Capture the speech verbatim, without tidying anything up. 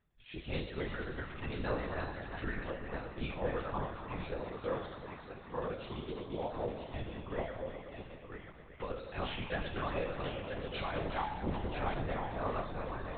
She came to a river, and he knelt down and drink like that. He overcome himself with thirst, for she would walk home and regret. But how she bent her head, and the child, the child down, fell up.